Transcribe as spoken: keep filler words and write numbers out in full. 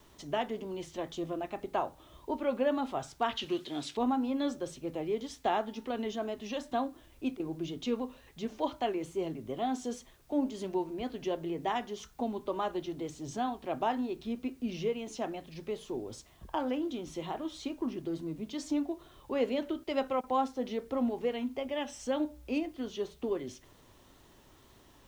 cidade administrativa na capital. O programa faz parte do Transforma Minas, da Secretaria de Estado de Planejamento e Gestão e tem o objetivo de fortalecer lideranças com o desenvolvimento de habilidades como tomada de decisão, trabalho em equipe e gerenciamento de pessoas. Além de encerrar o ciclo de dois mil e vinte e cinco, o evento teve a proposta de promover a integração entre os gestores,